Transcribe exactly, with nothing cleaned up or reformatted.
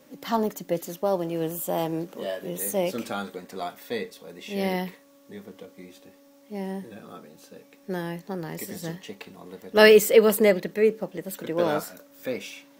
They panicked a bit as well when he was, um, yeah, they he was sick. Sometimes go into like fits where they shake. Yeah. The other dog used to. Yeah. They don't like being sick. No, not nice, Give is it? Give him some chicken or liver. No, it's, it wasn't able to breathe properly, that's Could what it was. Like fish.